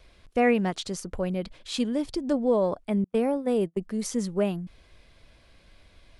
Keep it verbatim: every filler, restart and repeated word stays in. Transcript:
Very much disappointed, she lifted the wool, and there lay the goose's wing.